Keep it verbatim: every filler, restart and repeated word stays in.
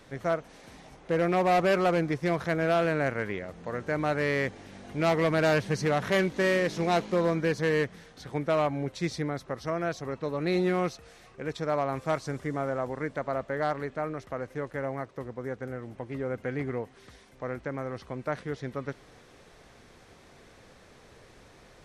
Pero no va a haber la bendición general en la herrería, por el tema de no aglomerar excesiva gente. Es un acto donde se, se juntaban muchísimas personas, sobre todo niños. El hecho de abalanzarse encima de la burrita para pegarle y tal, nos pareció que era un acto que podía tener un poquillo de peligro por el tema de los contagios, y entonces